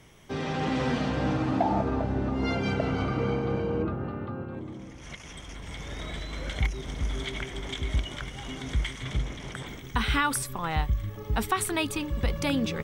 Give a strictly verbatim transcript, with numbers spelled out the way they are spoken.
A house fire, a fascinating but dangerous